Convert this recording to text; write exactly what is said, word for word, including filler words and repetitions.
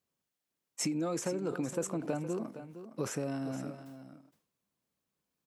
Sí, no, ¿sabes lo que me estás contando? O sea,